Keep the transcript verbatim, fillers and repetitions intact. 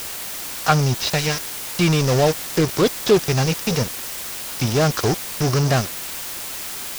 आंनि फिसाया दिनै न'आव जोबोद जौ फेनानै फैदों। बियो आंखौ बुगोनदां।